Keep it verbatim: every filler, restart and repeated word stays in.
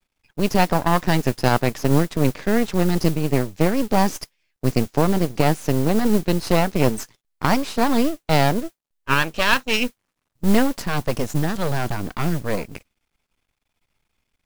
We tackle all kinds of topics and work to encourage women to be their very best with informative guests and women who've been champions. I'm Shelley, and I'm Kathy. No topic is not allowed on our rig.